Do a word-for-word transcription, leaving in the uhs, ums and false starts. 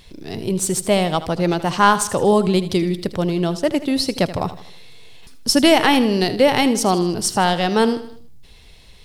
insisterer på at det her skal også ligge ute på nynorsk, det er jeg litt usikker på. Så det er en, det er en sånn sfære, men